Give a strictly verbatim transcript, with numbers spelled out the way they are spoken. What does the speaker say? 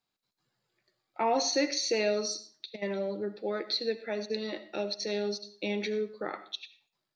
All six sales channels report to the President of Sales, Andrew Crouch.